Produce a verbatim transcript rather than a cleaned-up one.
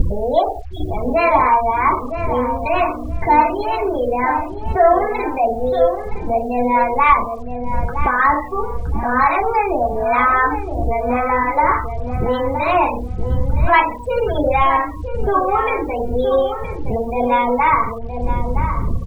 கரிய நிறம் தோன்றுதையே நல்ல பார்க்கும் மரங்கள் எல்லாம் நல்ல பச்சை நிறம் தோன்றுதையே நல்ல